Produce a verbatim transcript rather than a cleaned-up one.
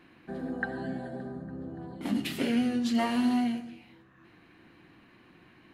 And it feels like